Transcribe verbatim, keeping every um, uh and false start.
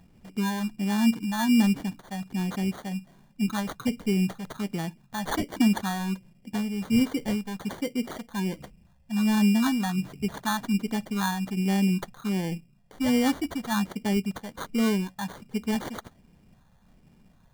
Dawn around nine months after fertilisation and grows quickly into a toddler. By six months old, the baby is usually able to sit with support, and around nine months is starting to get around and learning to crawl. Curiosity drives the baby to explore as she progresses